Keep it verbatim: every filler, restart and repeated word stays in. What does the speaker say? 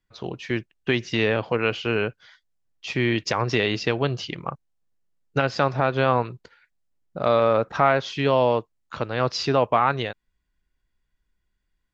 组去对接，或者是去讲解一些问题嘛。那像他这样，呃，他需要可能要七到八年。